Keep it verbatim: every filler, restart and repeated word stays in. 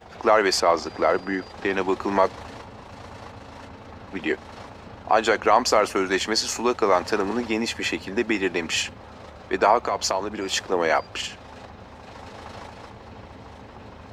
ve sazlıklar, büyüklüklerine bakılmak biliyor. Ancak Ramsar Sözleşmesi sulak alan tanımını geniş bir şekilde belirlemiş ve daha kapsamlı bir açıklama yapmış.